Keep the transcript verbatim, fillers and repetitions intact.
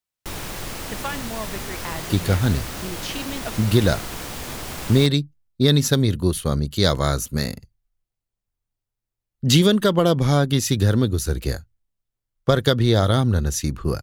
की कहानी गिला, मेरी यानी समीर गोस्वामी की आवाज में। जीवन का बड़ा भाग इसी घर में गुजर गया, पर कभी आराम न नसीब हुआ।